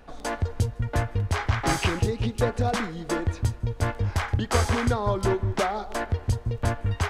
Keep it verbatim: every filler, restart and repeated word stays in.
You can take it, better leave it, because we now look back.